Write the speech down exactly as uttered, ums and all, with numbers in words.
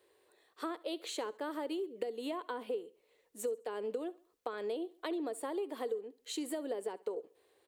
हा एक शाकाहारी दलिया आहे जो तांदूळ, पाने आणि मसाले घालून शिजवला जातो.